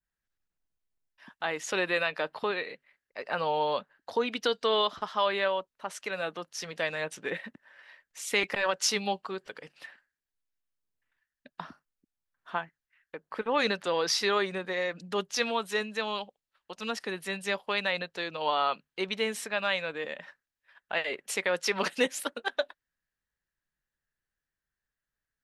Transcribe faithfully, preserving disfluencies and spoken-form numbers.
はい、それでなんか、恋、あの、恋人と母親を助けるのはどっちみたいなやつで、正解は沈黙とか言って。あ、はい。黒い犬と白い犬で、どっちも全然お、おとなしくて全然吠えない犬というのは、エビデンスがないので、はい、正解は沈黙です。